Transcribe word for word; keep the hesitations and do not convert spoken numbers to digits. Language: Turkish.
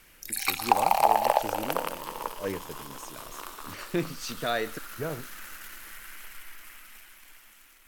bir çizgi var ve bu çizginin ayırt edilmesi lazım. Şikayeti. Ya